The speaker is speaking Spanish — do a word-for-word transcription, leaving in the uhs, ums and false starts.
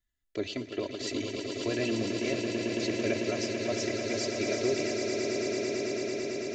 Por ejemplo, si fuera el mundial, si fuera fase clasificatoria,